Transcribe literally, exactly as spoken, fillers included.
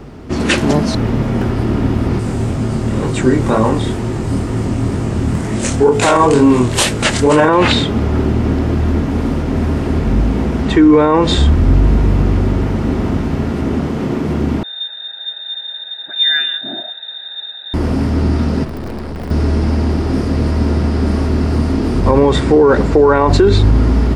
That's well, three pounds. Four pounds and one ounce. Two ounce. Almost four four ounces.